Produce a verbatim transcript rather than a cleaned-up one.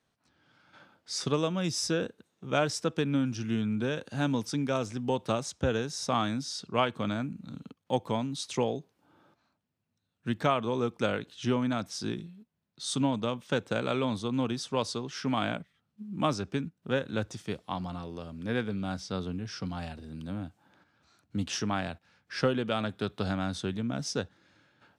Sıralama ise Verstappen'in öncülüğünde Hamilton, Gasly, Bottas, Perez, Sainz, Raikkonen, Ocon, Stroll, Ricciardo, Leclerc, Giovinazzi, Tsunoda, Vettel, Alonso, Norris, Russell, Schumacher, Mazepin ve Latifi. Aman Allah'ım, ne dedim ben size az önce? Schumacher dedim değil mi? Mick Schumacher. Şöyle bir anekdotu hemen söyleyeyim ben size.